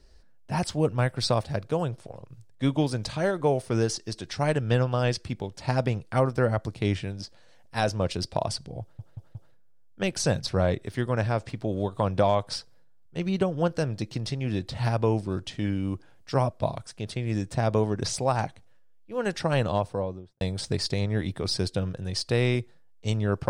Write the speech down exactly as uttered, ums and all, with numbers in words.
That's what Microsoft had going for them. Google's entire goal for this is to try to minimize people tabbing out of their applications as much as possible. Makes sense, right? If you're going to have people work on Docs, maybe you don't want them to continue to tab over to Dropbox, continue to tab over to Slack. You want to try and offer all those things so they stay in your ecosystem and they stay in your